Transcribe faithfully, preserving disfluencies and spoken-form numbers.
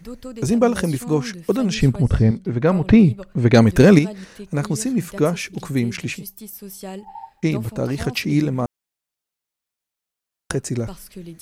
אז אם בא לכם לפגוש עוד אנשים כמותכם, וגם אותי, וגם את רלי, אנחנו עושים מפגש עוקבים שלישי. בתאריך התשיעי למעלה. חצי לה.